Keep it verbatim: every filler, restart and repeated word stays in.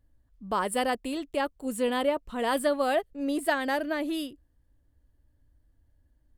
बाजारातील त्या कुजणाऱ्या फळाजवळ मी जाणार नाही.